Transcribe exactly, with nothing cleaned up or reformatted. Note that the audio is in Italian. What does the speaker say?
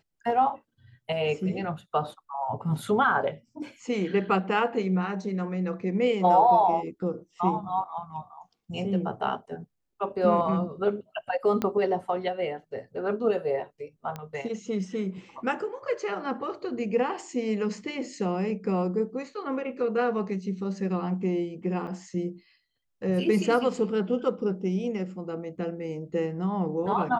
zucchero e sì. quindi non si possono consumare. Sì, le patate immagino meno che meno. No, perché, sì. no, no, no, no, no, niente sì. patate. Proprio, mm-hmm. verdura, fai conto quella foglia verde, le verdure verdi vanno bene. Sì, sì, sì, ma comunque c'è un apporto di grassi lo stesso, ecco, questo non mi ricordavo che ci fossero anche i grassi, eh, sì, pensavo sì, sì, soprattutto sì. proteine fondamentalmente, no? Uova, no, no,